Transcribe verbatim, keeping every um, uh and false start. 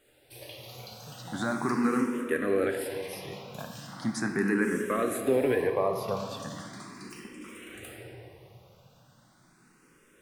Özel kurumların genel olarak yani kimse belirlemiyor. Bazısı doğru veriyor, bazısı yanlış veriyor.